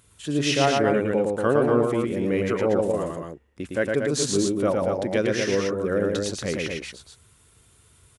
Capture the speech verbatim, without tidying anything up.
To the chagrin of both Colonel Murphy and Major Oliphant, the effect of the salute fell altogether short of their anticipations.